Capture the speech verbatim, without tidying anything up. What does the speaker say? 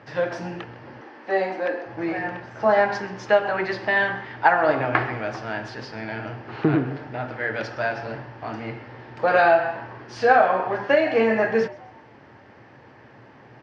hooks and things that we, clamps. clamps and stuff that we just found. I don't really know anything about science, just so you know. not, not the very best class uh, on me. But, uh, so, we're thinking that this